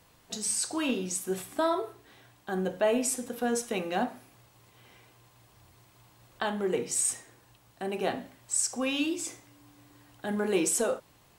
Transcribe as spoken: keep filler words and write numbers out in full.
To squeeze the thumb and the base of the first finger and release. And again, squeeze and release. So